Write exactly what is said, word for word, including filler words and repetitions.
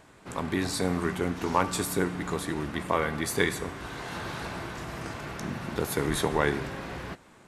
And Vincent returned to Manchester because he will be father in this day, so that's the reason why